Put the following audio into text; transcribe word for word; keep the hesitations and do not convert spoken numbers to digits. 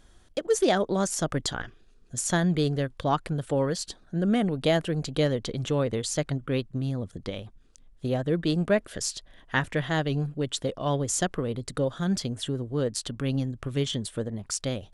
It was the outlaws' supper time, the sun being their clock in the forest, and the men were gathering together to enjoy their second great meal of the day, the other being breakfast, after having which they always separated to go hunting through the woods to bring in the provisions for the next day.